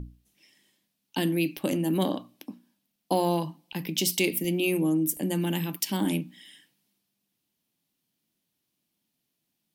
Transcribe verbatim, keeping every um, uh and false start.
and re-putting them up, or I could just do it for the new ones, and then when I have time,